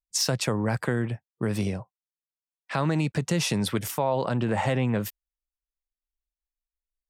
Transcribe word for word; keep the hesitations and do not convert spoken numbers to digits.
such a record reveal? How many petitions would fall under the heading of